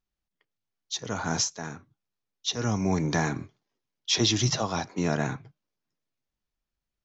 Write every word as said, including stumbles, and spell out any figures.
چرا هستم؟ چرا موندم؟ چجوری طاقت میارم؟